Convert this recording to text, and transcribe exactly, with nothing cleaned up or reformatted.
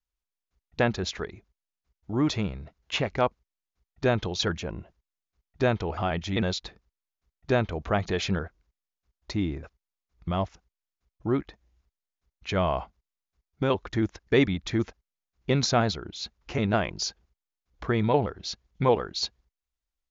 dentistry, routine checkup, dental surgeon, dental hygienist, dental practitioner, teeth, mouth, root, jaw, milk tooth, baby tooth, incisors, canines, premolars, molars.